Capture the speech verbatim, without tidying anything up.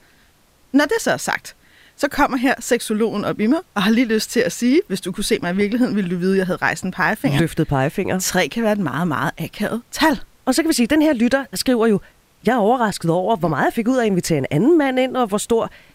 Når det så er sagt, så kommer her seksologen op i mig, og har lige lyst til at sige, hvis du kunne se mig i virkeligheden, ville du vide, at jeg havde rejst en pegefinger. Løftet pegefinger. Tre kan være et meget, meget akavet tal. Og så kan vi sige, at den her lytter skriver jo, jeg er overrasket over, hvor meget jeg fik ud af at invitere en anden mand ind, og hvor stor